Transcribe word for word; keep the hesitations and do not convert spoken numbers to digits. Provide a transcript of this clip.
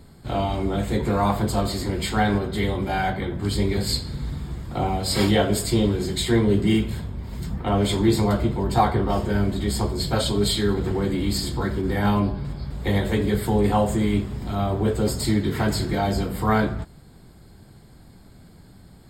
Um, I think their offense obviously is going to trend with Jalen back and Porzingis. Uh, so, yeah, this team is extremely deep. Uh, there's a reason why people were talking about them to do something special this year with the way the East is breaking down. And if they can get fully healthy uh, with those two defensive guys up front,